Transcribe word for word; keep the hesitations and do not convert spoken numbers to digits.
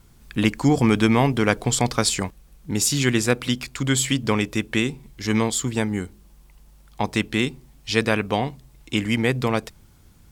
Les cours me demandent de la concentration, mais si je les applique tout de suite dans les T P, je m'en souviens mieux. En T P, j'aide Alban et lui m'aide dans la tête.